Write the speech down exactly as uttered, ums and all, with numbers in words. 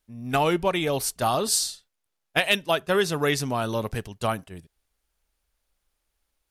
nobody else does. And, and like, there is a reason why a lot of people don't do this.